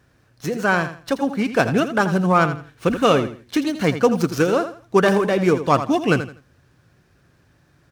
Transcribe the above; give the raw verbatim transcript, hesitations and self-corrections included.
Diễn ra trong không khí cả nước đang hân hoan, phấn khởi trước những thành công rực rỡ của Đại hội đại biểu toàn quốc lần